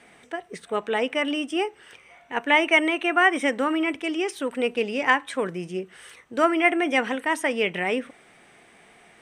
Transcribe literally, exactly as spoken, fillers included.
पर इसको अप्लाई कर लीजिए। अप्लाई करने के बाद इसे दो मिनट के लिए सूखने के लिए आप छोड़ दीजिए। दो मिनट में जब हल्का सा ये ड्राई